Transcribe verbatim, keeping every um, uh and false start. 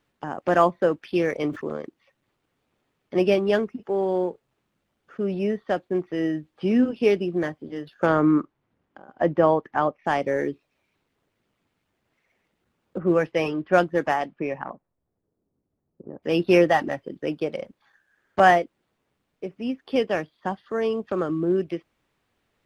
uh, but also peer influence. And again, young people who use substances do hear these messages from uh, adult outsiders who are saying drugs are bad for your health. You know, they hear that message, they get it. But if these kids are suffering from a mood disorder,